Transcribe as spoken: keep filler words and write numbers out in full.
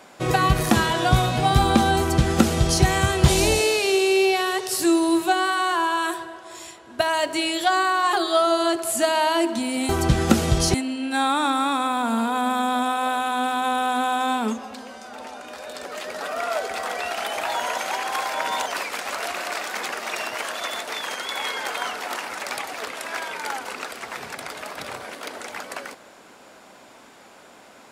בחלומות שאני עצובה בדירה רוצה גינה.